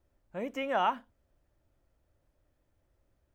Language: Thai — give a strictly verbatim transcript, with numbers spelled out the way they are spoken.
เฮ้ยจริงเหรอ